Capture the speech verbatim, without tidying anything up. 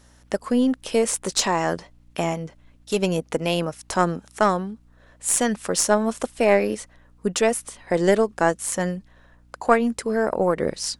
The queen kissed the child, and, giving it the name of Tom Thumb, sent for some of the fairies, who dressed her little godson according to her orders.